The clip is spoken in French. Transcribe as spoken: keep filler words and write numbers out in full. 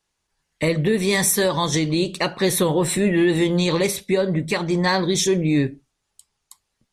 Elle devient sœur Angélique après son refus de devenir l'espionne du cardinal Richelieu.